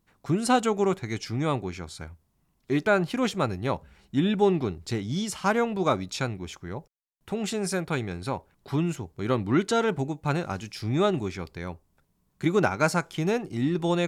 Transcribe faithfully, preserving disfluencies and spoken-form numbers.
군사적으로 되게 중요한 곳이었어요. 일단 히로시마는요, 일본군 제이 사령부가 위치한 곳이고요. 통신센터이면서 군수, 뭐 이런 물자를 보급하는 아주 중요한 곳이었대요. 그리고 나가사키는 일본의